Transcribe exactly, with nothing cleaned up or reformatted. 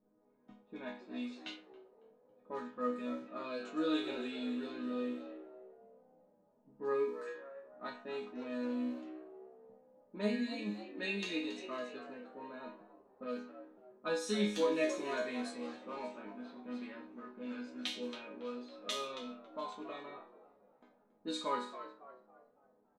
two max haste. This card's broken. Uh, it's really gonna be really, really broke, I think, when maybe, maybe it gets past this next format, but I see for next format being seen, so I don't think this is gonna be as broken as this format was. Um, possible Donna. This card's